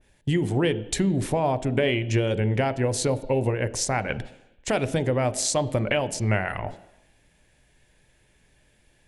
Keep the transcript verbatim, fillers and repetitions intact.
You've rid too far today, Judd, and got yourself overexcited. Try to think about something else now.